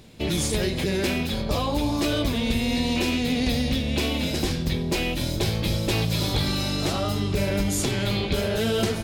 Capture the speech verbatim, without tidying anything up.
He's taken over me. I'm dancing barefoot.